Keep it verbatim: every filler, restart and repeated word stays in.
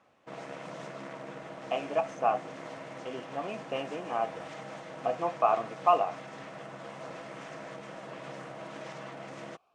É engraçado. Eles não entendem nada, mas não param de falar.